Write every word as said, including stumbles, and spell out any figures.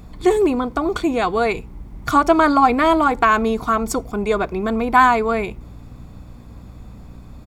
เรื่องนี้มันต้องเคลียร์เว้ยเขาจะมาลอยหน้าลอยตามีความสุขคนเดียวแบบนี้มันไม่ได้เว้ย